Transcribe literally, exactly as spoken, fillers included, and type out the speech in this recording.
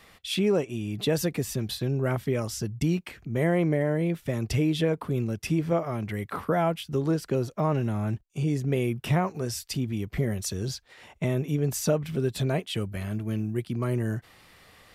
Sheila E., Jessica Simpson, Raphael Sadiq, Mary Mary, Fantasia, Queen Latifah, Andre Crouch. The list goes on and on. He's made countless T V appearances and even subbed for the Tonight Show band when Ricky Minor